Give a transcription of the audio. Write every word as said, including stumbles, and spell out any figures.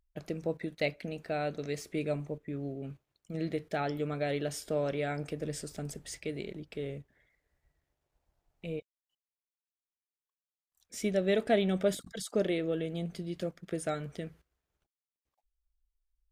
parte un po' più tecnica dove spiega un po' più nel dettaglio magari la storia anche delle sostanze psichedeliche. E sì, davvero carino, poi super scorrevole, niente di troppo pesante.